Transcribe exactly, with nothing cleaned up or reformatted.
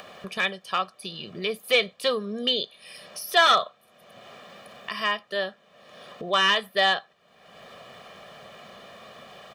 I'm trying to talk to you. Listen to me. So, I have to wise up.